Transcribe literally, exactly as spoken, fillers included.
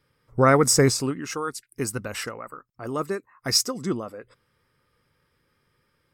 where I would say Salute Your Shorts is the best show ever. I loved it. I still do love it.